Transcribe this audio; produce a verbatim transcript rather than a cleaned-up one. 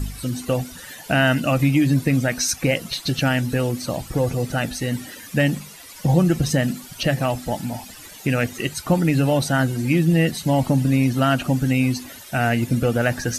and stuff, um, or if you're using things like Sketch to try and build sort of prototypes in, then one hundred percent check out FotMock. You know, it's, it's companies of all sizes using it, small companies, large companies. Uh, you can build Alexa